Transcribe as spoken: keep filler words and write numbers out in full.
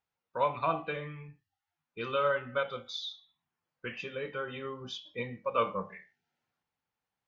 From hunting, he learned methods which he later used in photography.